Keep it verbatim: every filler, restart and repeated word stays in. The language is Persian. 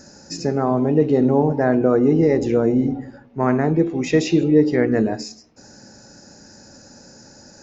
سیستم عامل گنو در لایه اجرایی مانند پوششی روی کرنل است.